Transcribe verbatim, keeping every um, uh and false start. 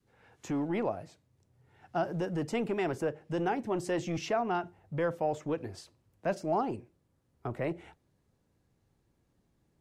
to realize. Uh, the, the Ten Commandments, the, the ninth one says, you shall not bear false witness. That's lying, okay?